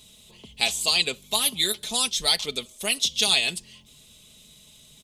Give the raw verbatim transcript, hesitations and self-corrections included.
has signed a five-year contract with the French giant